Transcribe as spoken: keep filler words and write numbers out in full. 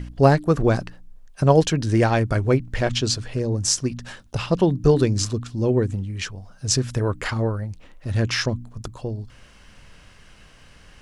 Black with wet, and altered to the eye by white patches of hail and sleet, the huddled buildings looked lower than usual, as if they were cowering and had shrunk with the cold.